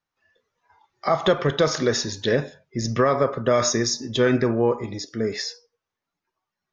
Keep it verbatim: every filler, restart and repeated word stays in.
After Protesilaus' death, his brother Podarces joined the war in his place.